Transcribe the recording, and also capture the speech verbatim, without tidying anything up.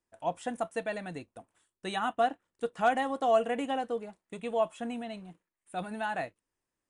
Option सबसे पहले मैं देखता हूँ। तो यहाँ पर जो थर्ड है वो तो ऑलरेडी गलत हो गया क्योंकि वो ऑप्शन ही में नहीं है। समझ में आ रहा है?